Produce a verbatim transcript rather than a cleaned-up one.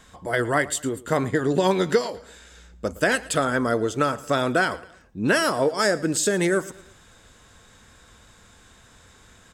by rights to have come here long ago. But that time I was not found out. Now I have been sent here for